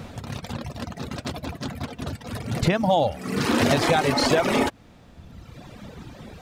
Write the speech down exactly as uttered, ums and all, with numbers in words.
Tim Hall has got it seventy.